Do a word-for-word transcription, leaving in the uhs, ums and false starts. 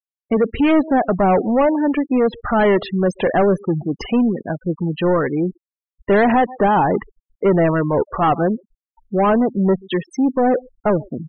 It appears that about one hundred years prior to Mister Ellison's attainment of his majority, there had died, in a remote province, one Mister Sebright Ellison.